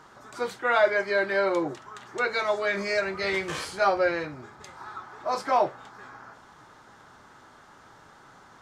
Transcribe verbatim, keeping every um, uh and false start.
Subscribe if you're new. We're going to win here in game seven. Let's go.